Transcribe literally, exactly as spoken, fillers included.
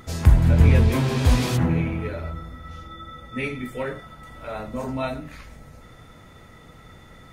that he had been using a uh, name before, uh, Norman